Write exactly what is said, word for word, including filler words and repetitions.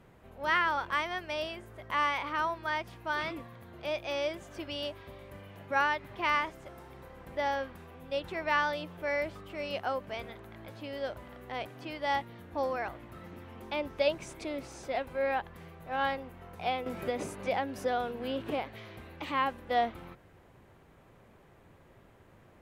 Wow, I'm amazed at how much fun it is to be broadcast the Nature Valley First Tree Open to the uh, to the whole world. And thanks to Chevron and the STEM Zone, we can have the